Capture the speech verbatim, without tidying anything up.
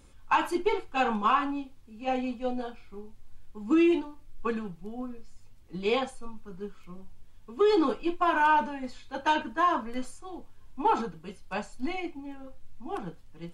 А теперь в кармане я ее ношу. Выну, полюбуюсь, лесом подышу. Выну и порадуюсь, что тогда в лесу, может быть, последнюю, может,